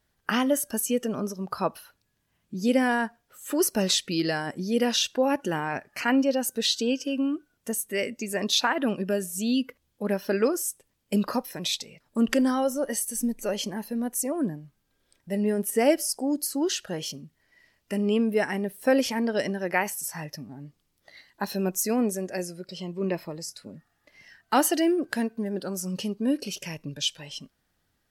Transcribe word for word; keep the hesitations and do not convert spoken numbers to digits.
Alles passiert in unserem Kopf. Jeder Fußballspieler, jeder Sportler kann dir das bestätigen, dass der, diese Entscheidung über Sieg oder Verlust im Kopf entsteht. Und genauso ist es mit solchen Affirmationen. Wenn wir uns selbst gut zusprechen, dann nehmen wir eine völlig andere innere Geisteshaltung an. Affirmationen sind also wirklich ein wundervolles Tool. Außerdem könnten wir mit unserem Kind Möglichkeiten besprechen.